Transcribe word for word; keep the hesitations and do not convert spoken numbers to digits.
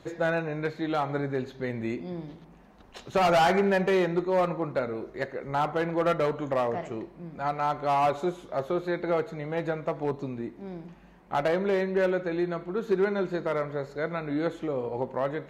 పాకిస్తాన్ ఇండస్ట్రీలో అందరికి తెలిసిపోయింది. సో అది ఆగిందంటే ఎందుకో అనుకుంటారు. నా పైన కూడా డౌట్లు రావచ్చు. నాకు అసోసియేట్ గా వచ్చిన ఇమేజ్ అంతా పోతుంది. ఆ టైంలో ఏం చేయాలో తెలియనప్పుడు సిరివెన్నెల సీతారామ శాస్త్రి గారు నన్ను యుఎస్ లో ఒక ప్రాజెక్ట్